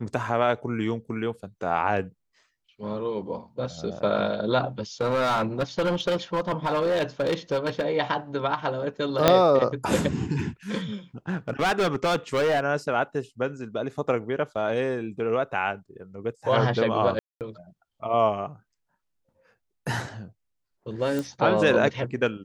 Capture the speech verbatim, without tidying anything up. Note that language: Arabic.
متاحة بقى كل يوم كل يوم، فانت عادي. مش معروفة بس فلا، بس انا عن نفسي انا ما اشتغلش في مطعم حلويات، فقشطة يا باشا، اي حد معاه حلويات يلا اه. هات. انا بعد ما بتقعد شويه، انا مثلا ما قعدتش بنزل بقالي فتره كبيره، فايه دلوقتي عادي يعني لو جت حاجه وحشك قدامي اه. بقى. اه. والله يا عامل زي اسطى الاكل بتحب. كده،